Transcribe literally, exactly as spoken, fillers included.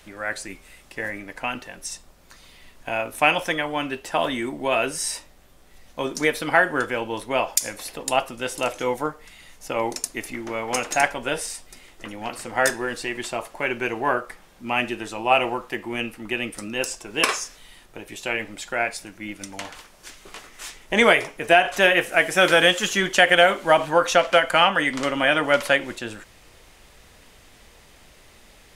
You were actually carrying the contents. Uh, the final thing I wanted to tell you was, oh, we have some hardware available as well. I have still lots of this left over. So if you uh, want to tackle this and you want some hardware and save yourself quite a bit of work, mind you, there's a lot of work to go in from getting from this to this. But if you're starting from scratch, there'd be even more. Anyway, if that, uh, if like I said, if that interests you, check it out, robs workshop dot com, or you can go to my other website, which is